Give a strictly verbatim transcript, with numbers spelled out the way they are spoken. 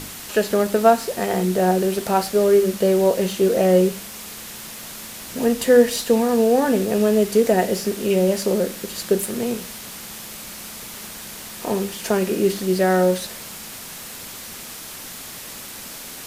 just north of us, and uh, there's a possibility that they will issue a winter storm warning, and when they do that, it's an E A S alert, which is good for me. Oh, I'm just trying to get used to these arrows.